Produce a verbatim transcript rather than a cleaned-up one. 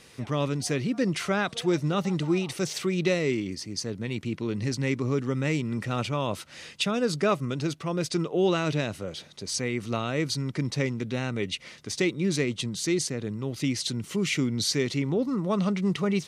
Pravin said he'd been trapped with nothing to eat for three days. He said many people in his neighbourhood remain cut off. China's government has promised an all-out effort to save lives and contain the damage. The state news agency said in northeastern Fushun city more than one hundred twenty